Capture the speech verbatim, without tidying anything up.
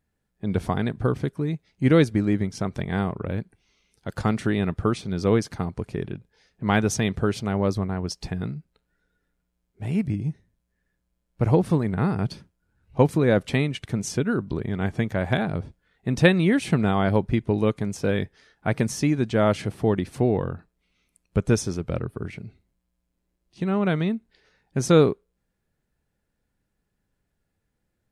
and define it perfectly, you'd always be leaving something out, right? A country and a person is always complicated. Am I the same person I was when I was ten? Maybe, but hopefully not. Hopefully I've changed considerably, and I think I have. In ten years from now, I hope people look and say, I can see the Josh of forty-four, but this is a better version. You know what I mean? And so